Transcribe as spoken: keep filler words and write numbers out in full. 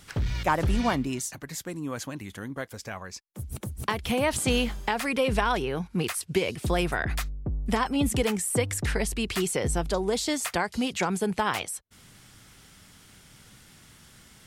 Gotta be Wendy's. At participating U S Wendy's during breakfast hours. At K F C, everyday value meets big flavor. That means getting six crispy pieces of delicious dark meat drums and thighs,